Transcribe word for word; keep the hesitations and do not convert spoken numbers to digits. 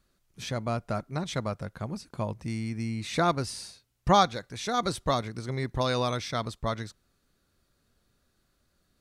Shabbat dot not Shabbat dot com. What's it called? The the Shabbos Project. The Shabbos Project. There's gonna be probably a lot of Shabbos projects